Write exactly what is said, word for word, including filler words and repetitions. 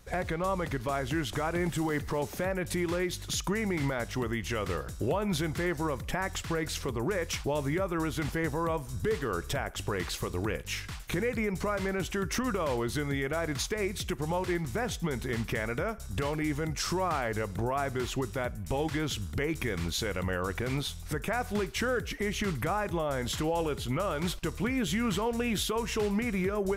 Economic advisors got into a profanity-laced screaming match with each other. One's in favor of tax breaks for the rich, while the other is in favor of bigger tax breaks for the rich. Canadian Prime Minister Trudeau is in the United States to promote investment in Canada. Don't even try to bribe us with that bogus bacon, said Americans. The Catholic Church issued guidelines to all its nuns to please use only social media with